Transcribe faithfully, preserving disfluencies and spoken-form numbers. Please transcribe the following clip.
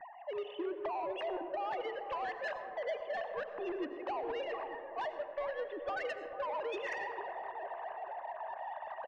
And she was falling inside and inside, and I just refused to go in. I was further inside and sorry.